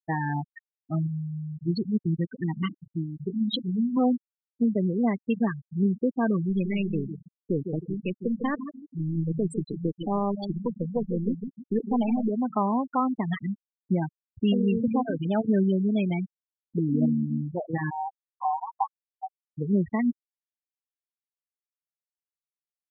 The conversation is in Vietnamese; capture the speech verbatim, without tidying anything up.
và um, ví dụ như thế với cậu là bạn thì cũng nói chuyện với hơn. Nhưng tôi nghĩ là khi thoảng mình cứ trao đổi như thế này để để có những cái phương pháp có thể sử dụng được cho chính cuộc sống của mình. Ví dụ sau này hai đứa mà có con chẳng hạn, nhỉ? Thì mình cứ trao đổi với nhau nhiều nhiều như này này để um, gọi là có những người khác